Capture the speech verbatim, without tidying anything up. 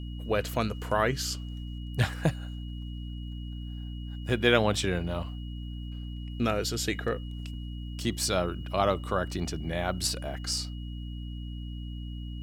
where to find the price. They don't want you to know. No, it's a secret. Keeps uh, auto-correcting to Nabs X.